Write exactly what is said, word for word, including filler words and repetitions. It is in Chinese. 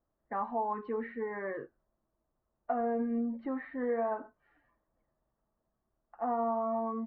然后就是，嗯，就是，嗯，